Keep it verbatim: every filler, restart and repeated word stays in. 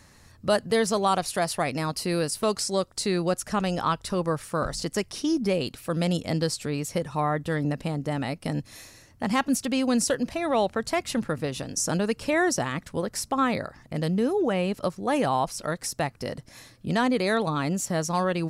But there's a lot of stress right now, too, as folks look to what's coming October first. It's a key date for many industries hit hard during the pandemic, and that happens to be when certain payroll protection provisions under the CARES Act will expire, and a new wave of layoffs are expected. United Airlines has already